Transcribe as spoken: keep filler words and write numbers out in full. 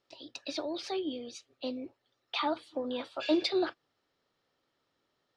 State is also used in California for interlocutory